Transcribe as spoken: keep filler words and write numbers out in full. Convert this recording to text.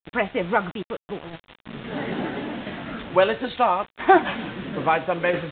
impressive rugby football. Well, it's a start. Provide some basis